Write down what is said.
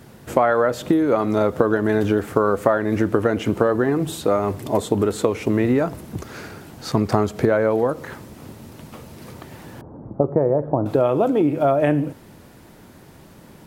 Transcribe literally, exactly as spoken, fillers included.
Fire Rescue. I'm the program manager for fire and injury prevention programs, uh, also a bit of social media, sometimes P I O work. Okay, excellent. Uh, let me, uh, and